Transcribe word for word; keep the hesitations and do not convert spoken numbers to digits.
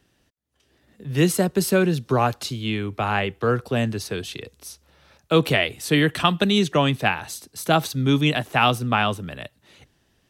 This episode is brought to you by Birkeland Associates. Okay, so your company is growing fast. Stuff's moving a thousand miles a minute.